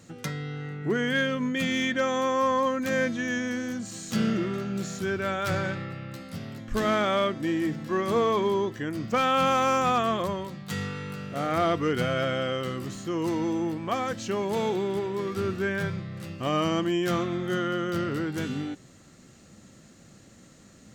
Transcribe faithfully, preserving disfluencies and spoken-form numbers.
We'll meet on edges soon, said I, proud 'neath broken vow. Ah, but I was so much older then, I'm younger than